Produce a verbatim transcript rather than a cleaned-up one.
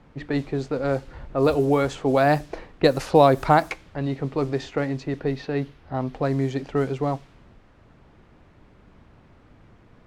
Speakers that are a little worse for wear, get the Fly Pack, and you can plug this straight into your P C and play music through it as well.